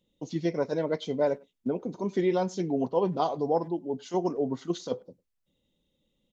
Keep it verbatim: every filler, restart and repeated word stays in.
وفي فكره تانيه ما جاتش في بالك، ان ممكن تكون فريلانسنج ومرتبط بعقد برضه وبشغل وبفلوس ثابته.